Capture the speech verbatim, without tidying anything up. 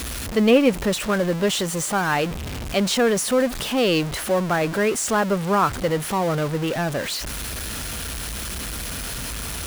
The native pushed one of the bushes aside and showed a sort of cave formed by a great slab of rock that had fallen over the others.